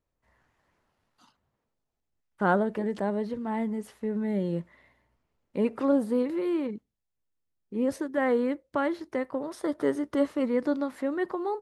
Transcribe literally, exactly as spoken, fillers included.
Falam que ele tava demais nesse filme aí. Inclusive, isso daí pode ter com certeza interferido no filme como um